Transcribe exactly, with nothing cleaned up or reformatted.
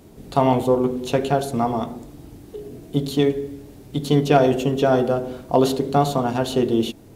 Tamam zorluk çekersin ama iki, ikinci ay, üçüncü ayda alıştıktan sonra her şey değişir.